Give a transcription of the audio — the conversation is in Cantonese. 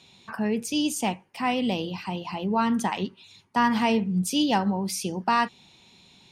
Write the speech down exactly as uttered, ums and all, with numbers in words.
佢知石溪里係喺灣仔，但係唔知有冇小巴。